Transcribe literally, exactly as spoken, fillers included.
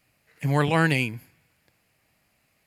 And we're learning